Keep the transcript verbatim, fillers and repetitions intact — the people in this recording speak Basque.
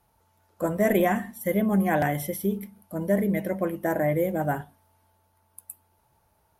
Konderria, zeremoniala ez ezik, konderri metropolitarra ere bada.